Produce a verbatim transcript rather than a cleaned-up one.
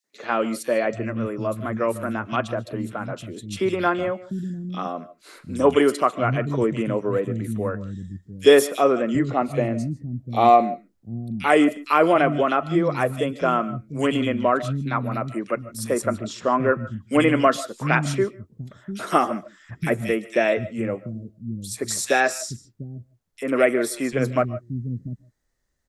how you say, I didn't really love my girlfriend that much after you found out she was cheating on you. Um, nobody was talking about Ed Cooley being overrated before this, other than UConn fans. Um, I I want to one-up you. I think um, winning in March, not one-up you, but say something stronger. Winning in March is a crapshoot. Um, I think that, you know, success in the regular season is much